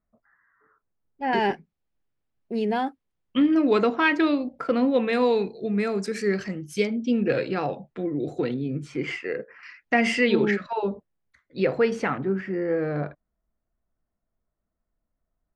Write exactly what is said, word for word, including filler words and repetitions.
那你呢？嗯，我的话就可能我没有，我没有就是很坚定的要步入婚姻，其实，但是有时嗯候也会想，就是